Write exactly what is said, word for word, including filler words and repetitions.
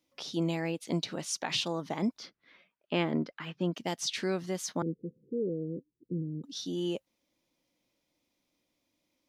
he narrates into a special event. And I think that's true of this one too. He